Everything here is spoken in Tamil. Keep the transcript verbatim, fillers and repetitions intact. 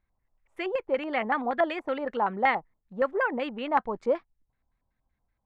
செய்ய தெரியலன்னா முதல்லே சொல்லிருக்கலாம்ல. எவ்ளோ நெய் வீணா போச்சு.